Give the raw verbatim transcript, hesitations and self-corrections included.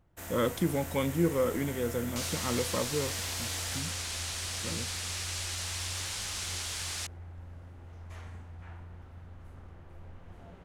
euh, qui vont conduire une réexamination à leur faveur. Voilà.